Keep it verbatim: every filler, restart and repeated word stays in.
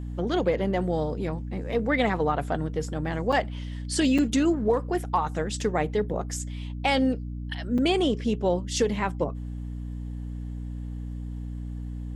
a little bit, and then we'll, you know, we're going to have a lot of fun with this no matter what. So you do work with authors to write their books, and many people should have books.